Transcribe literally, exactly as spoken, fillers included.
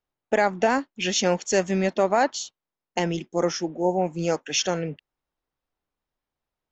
Prawda, że się chce wymiotować? Emil poruszył głową w nieokreślonym